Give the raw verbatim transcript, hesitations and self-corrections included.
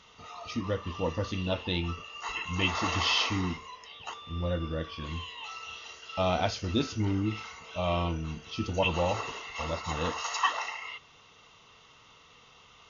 shoot rec before. Pressing nothing makes it just shoot in whatever direction. Uh, as for this move, um, shoots a water ball. Oh, that's not it.